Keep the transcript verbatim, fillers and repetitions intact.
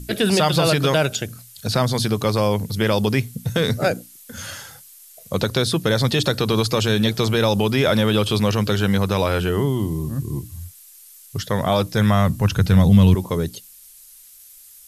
Sám som, si do... Sám som si dokázal, zbieral body. O, tak to je super. Ja som tiež takto dostal, že niekto zbieral body a nevedel, čo s nožom, takže mi ho dala. Ja, že uh, uh. Už tam, ale ten má, počkaj, ten má umelú rukoveď.